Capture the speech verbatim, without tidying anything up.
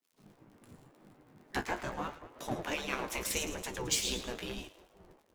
แต่ถ้าเกิดว่าผมพยายามเซ็กซี่มันจะดูชีพนะพี่